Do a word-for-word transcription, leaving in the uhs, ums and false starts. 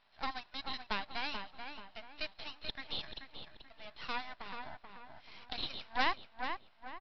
only mentioned by name in fifteen scriptures in the entire Bible. And he's wrapped